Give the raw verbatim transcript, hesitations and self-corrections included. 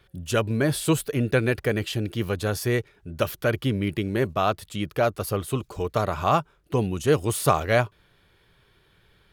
جب میں سست انٹرنیٹ کنکشن کی وجہ سے دفتر کی میٹنگ میں بات چیت کا تسلسل کھوتا رہا تو مجھے غصہ آ گیا۔